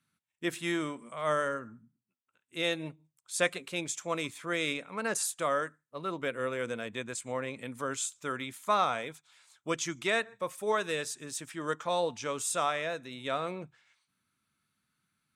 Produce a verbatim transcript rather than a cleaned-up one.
If you are in Second Kings twenty-three, I'm going to start a little bit earlier than I did this morning in verse thirty-five. What you get before this is, if you recall, Josiah, the young